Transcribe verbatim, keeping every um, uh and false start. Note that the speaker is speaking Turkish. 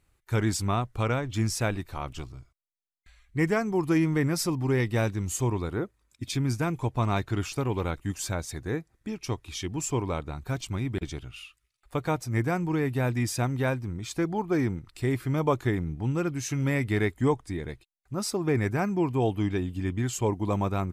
Karizma, para, cinsellik avcılığı. Neden buradayım ve nasıl buraya geldim soruları, içimizden kopan aykırışlar olarak yükselse de birçok kişi bu sorulardan kaçmayı becerir. Fakat neden buraya geldiysem geldim, işte buradayım, keyfime bakayım, bunları düşünmeye gerek yok diyerek, nasıl ve neden burada olduğuyla ilgili bir sorgulamadan